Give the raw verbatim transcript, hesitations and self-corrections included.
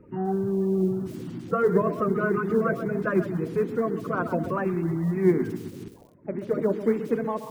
Um, so Ross, I'm going on your recommendation. If this film's crap, I'm blaming you. Have you got your free cinema